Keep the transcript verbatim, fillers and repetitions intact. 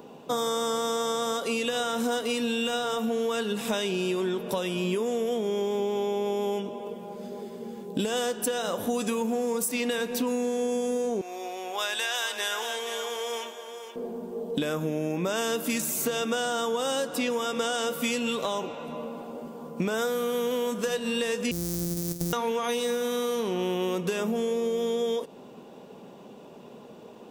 لا إله إلا هو الحي القيوم لا تأخذه سنة ولا نوم له ما في السماوات وما في الأرض من ذا الذي عنده